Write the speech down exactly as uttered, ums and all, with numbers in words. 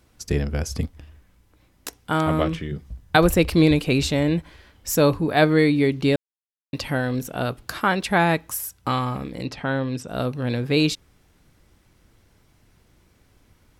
estate investing? Um, How about you? I would say communication. So whoever you're dealing with in terms of contracts, um, in terms of renovation,